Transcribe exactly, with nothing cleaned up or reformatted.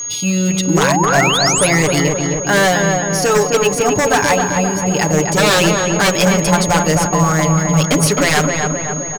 huge lack of clarity. Um, so an example that I used the other day, um, and I talked about this on my Instagram,